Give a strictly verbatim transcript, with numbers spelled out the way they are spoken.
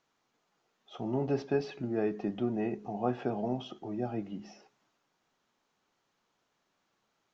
Son nom d'espèce lui a été donné en référence aux Yariguis.